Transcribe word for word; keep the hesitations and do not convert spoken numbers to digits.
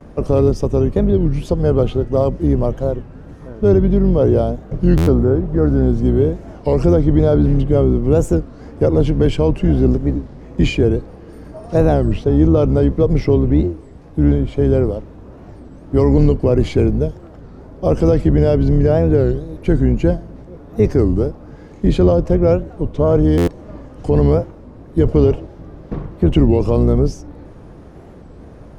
Markalarda satılırken bir de ucuz satmaya başladık. Daha iyi markalar. Evet. Böyle bir durum var yani. Yükseldi gördüğünüz gibi. Arkadaki bina bizim binamız. Burası yaklaşık beş altı yüz yıllık bir iş yeri. Neden işte yıllarında yıpratmış olduğu bir ürün şeyler var. Yorgunluk var iş yerinde. Arkadaki bina bizim binamız da çökünce yıkıldı. İnşallah tekrar o tarihi konumu yapılır. Kültür Bakanlığımız